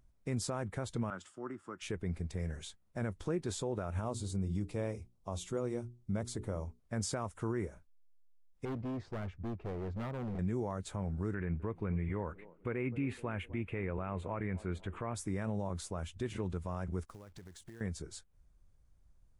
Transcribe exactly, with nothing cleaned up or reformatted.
Inside customized forty-foot shipping containers, and have played to sold-out houses in the U K, Australia, Mexico, and South Korea. A D slash B K is not only a new arts home rooted in Brooklyn, New York, but A D slash B K allows audiences to cross the analog slash digital divide with collective experiences.